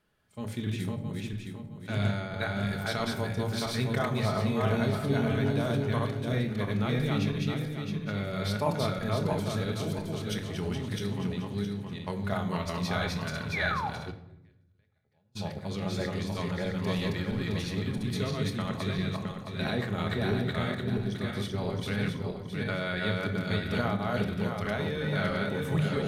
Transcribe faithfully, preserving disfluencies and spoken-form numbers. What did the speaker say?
Van Philips Hue. Ja, samenvatten of is één camera uitvoeren. Twee met een night vision. Standaard en standaard. Dat zeg je sowieso. Het is gewoon homecamera's die zij zijn. Als er een lek is, dan heb je de visie. Het is niet zo. Je kan de eigenaar kijken. Dat is wel extreem. Je hebt een draad naar de batterijen. Voetje